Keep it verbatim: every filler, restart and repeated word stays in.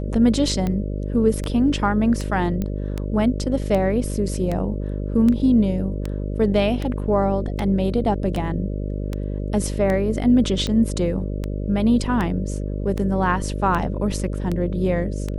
The magician, who was King Charming's friend, went to the fairy Soussio, whom he knew, for they had quarreled and made it up again, as fairies and magicians do, many times within the last five or six hundred years.